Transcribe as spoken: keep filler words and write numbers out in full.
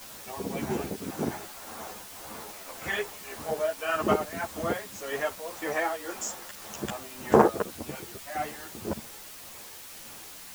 normally would. Okay, you pull that down about halfway, so you have both your halyards. I mean your, uh, you have your halyard